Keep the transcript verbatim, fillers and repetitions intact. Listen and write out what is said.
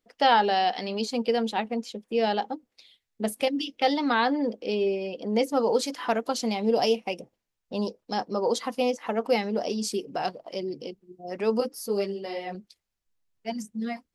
اتفرجت على انيميشن كده، مش عارفه انت شفتيه ولا لا. بس كان بيتكلم عن إيه، الناس ما بقوش يتحركوا عشان يعملوا اي حاجه. يعني ما ما بقوش عارفين يتحركوا يعملوا اي شيء بقى. ال- ال- الروبوتس وال